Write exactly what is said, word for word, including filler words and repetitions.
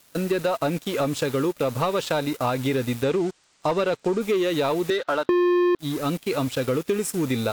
ಪಂದ್ಯದ ಅಂಕಿ ಅಂಶಗಳು ಪ್ರಭಾವಶಾಲಿ ಆಗಿರದಿದ್ದರೂ ಅವರ ಕೊಡುಗೆಯ ಯಾವುದೇ ಅಳತೆ ಈ ಅಂಕಿ ಅಂಶಗಳು ತಿಳಿಸುವುದಿಲ್ಲ.